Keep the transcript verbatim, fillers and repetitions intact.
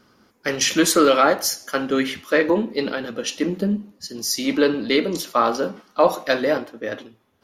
Ein Schlüsselreiz kann durch Prägung in einer bestimmten, sensiblen Lebensphase auch erlernt werden.